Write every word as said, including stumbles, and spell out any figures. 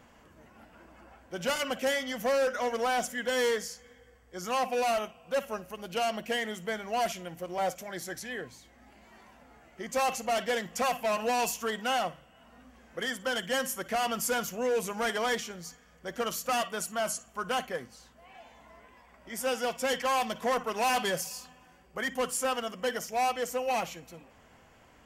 The John McCain you've heard over the last few days is an awful lot different from the John McCain who's been in Washington for the last twenty-six years. He talks about getting tough on Wall Street now, but he's been against the common sense rules and regulations that could have stopped this mess for decades. He says he'll take on the corporate lobbyists, but he put seven of the biggest lobbyists in Washington